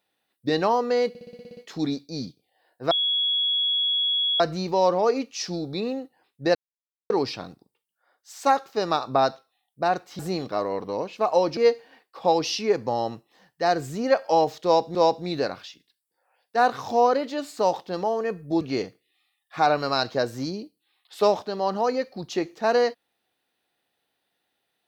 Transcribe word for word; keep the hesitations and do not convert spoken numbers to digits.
به نام توریی و دیوارهای چوبین به روشن بود. سقف معبد بر تیزیم قرار داشت و آجر کاشی بام در زیر آفتاب می درخشید. در خارج ساختمان بزرگ حرم مرکزی ساختمان‌های کوچکتر